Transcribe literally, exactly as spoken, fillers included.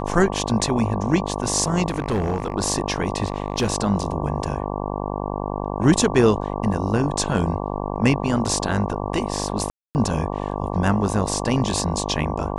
approached until we had reached the side of a door that was situated just under the window. Rouletabille, in a low tone, made me understand that this was the window of Mademoiselle Stangerson's chamber,